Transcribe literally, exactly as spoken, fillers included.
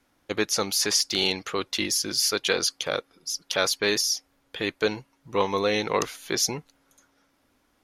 It inhibits some cysteine proteases such as caspase, papain, bromelain, or ficin.